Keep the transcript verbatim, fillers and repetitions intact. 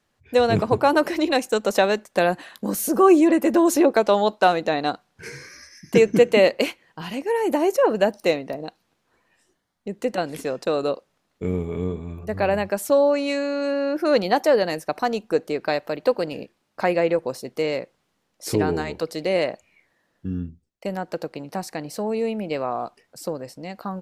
でもなんか他の国の人と喋ってたら、もうすごい揺れてどうしようかと思ったみたいなって言ってて、え、あれぐらい大丈夫だってみたいな言ってたんですよ、ちょうど。うんうんだからなんかそういう風になっちゃうじゃないですか。パニックっていうか、やっぱり特に海外旅行してて知らない土そ地でう。うん。ってなった時に、確かにそういう意味ではそうですね、観